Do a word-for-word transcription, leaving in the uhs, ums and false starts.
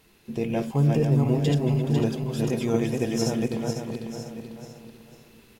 de la fuente de muchas pinturas posteriores del Santo.